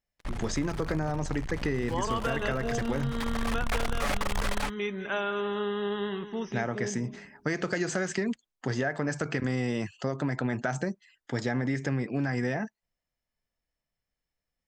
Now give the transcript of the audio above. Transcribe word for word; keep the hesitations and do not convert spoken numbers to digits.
Pues sí, nos toca nada más ahorita que disfrutar cada que se pueda. Claro que sí. Oye, tocayo, ¿sabes qué? Pues ya con esto que me, todo que me comentaste, pues ya me diste mi- una idea.